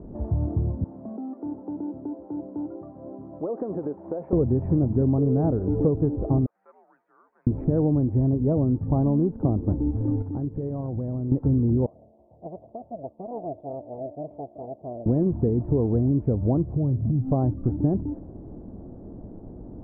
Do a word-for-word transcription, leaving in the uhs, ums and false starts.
Welcome to this special edition of Your Money Matters, focused on the Federal Reserve and Chairwoman Janet Yellen's final news conference. I'm J R Whalen in New York. As expected, the Federal Reserve raised interest rates on Wednesday to a range of one point two five percent